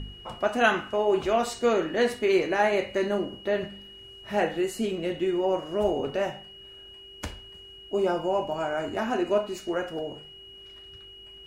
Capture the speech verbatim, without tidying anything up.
Pappa trampa och jag skulle spela efter noten. Herre signe du och råde. Och jag var bara, jag hade gått i skola två år.